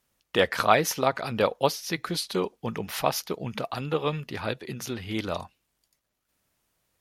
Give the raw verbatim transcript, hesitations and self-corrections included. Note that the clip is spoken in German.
Der Kreis lag an der Ostseeküste und umfasste unter anderem die Halbinsel Hela.